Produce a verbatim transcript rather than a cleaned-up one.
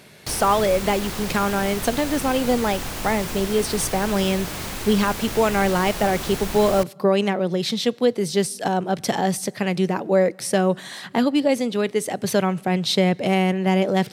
solid that you can count on. And sometimes it's not even like friends, maybe it's just family, and we have people in our life that are capable of growing that relationship with. It's just um, up to us to kind of do that work. So I hope you guys enjoyed this episode on friendship and that it left